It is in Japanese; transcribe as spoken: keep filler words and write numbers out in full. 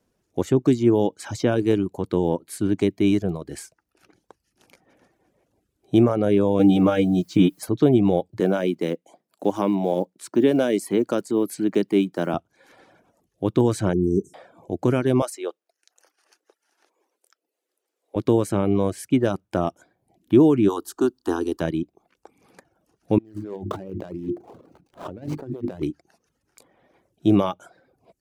お食事を差し上げることを続けているのです。今のように毎日外にも出ないでご飯も作れない生活を続けていたらお父さんに怒られますよ。お父さんの好きだった料理を作ってあげたり、お水を変えたり、話しかけたり、今